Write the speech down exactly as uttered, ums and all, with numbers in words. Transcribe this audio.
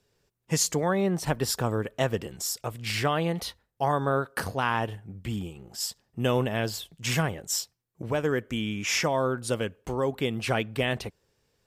Historians have discovered evidence of giant armor-clad beings known as giants, whether it be shards of a broken gigantic